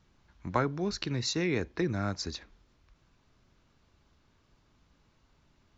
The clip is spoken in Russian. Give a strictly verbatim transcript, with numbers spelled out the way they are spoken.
барбоскины серия тринадцать